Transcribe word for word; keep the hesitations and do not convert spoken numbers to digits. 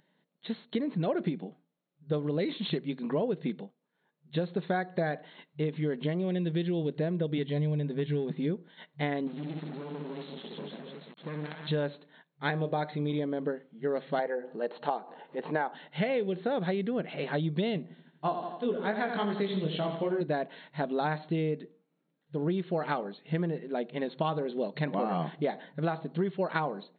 just getting to know the people, the relationship you can grow with people. Just the fact that if you're a genuine individual with them, they'll be a genuine individual with you. And just, I'm a Boxing Media member, you're a fighter, let's talk. It's now, hey, what's up? How you doing? Hey, how you been? Oh, dude, I've had conversations with Sean Porter that have lasted three, four hours. Him and like and his father as well, Ken Porter. Wow. Yeah, they've lasted three, four hours.